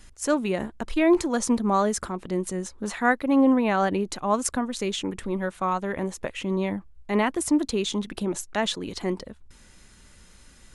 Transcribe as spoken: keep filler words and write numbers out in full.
Sylvia, appearing to listen to Molly's confidences, was hearkening in reality to all this conversation between her father and the specksioneer, and at this invitation she became especially attentive.